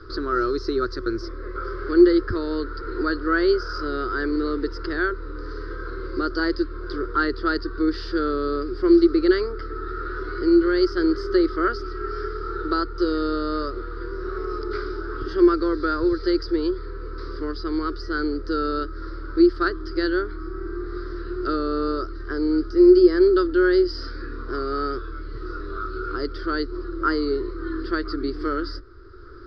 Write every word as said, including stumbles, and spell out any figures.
Tomorrow, we see what happens. When they called wet race, uh, I'm a little bit scared, but I, to tr I try to push uh, from the beginning in the race and stay first, but uh, Shoma Gorbe overtakes me for some laps and uh, we fight together, uh, and in the end of the race uh, I try I try to be first.